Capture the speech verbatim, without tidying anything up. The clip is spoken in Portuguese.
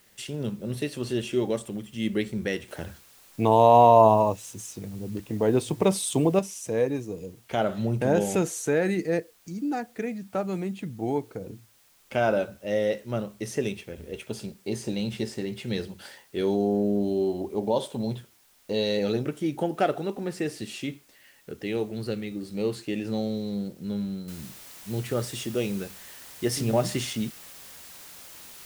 assistindo, eu não sei se você já assistiu, eu gosto muito de Breaking Bad, cara. Nossa senhora, Breaking Bad é o suprassumo das séries, velho. Cara, muito bom. Essa série é inacreditavelmente boa, cara. Cara, é, mano, excelente, velho. É tipo assim, excelente, excelente mesmo. Eu, eu gosto muito. É, eu lembro que quando, cara, quando eu comecei a assistir, eu tenho alguns amigos meus que eles não, não, não tinham assistido ainda. E assim, eu Uhum. assisti.